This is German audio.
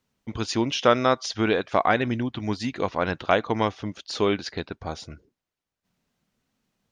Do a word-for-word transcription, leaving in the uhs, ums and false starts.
Kompressionsstandards würde etwa eine Minute Musik auf eine drei Komma fünf Zoll Diskette passen.